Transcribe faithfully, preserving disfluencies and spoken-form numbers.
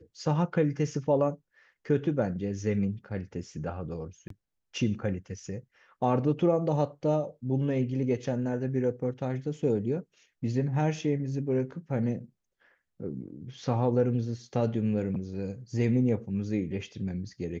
Saha kalitesi falan kötü bence. Zemin kalitesi daha doğrusu. Çim kalitesi. Arda Turan da hatta bununla ilgili geçenlerde bir röportajda söylüyor. Bizim her şeyimizi bırakıp hani e, sahalarımızı, stadyumlarımızı, zemin yapımızı iyileştirmemiz gerekiyor.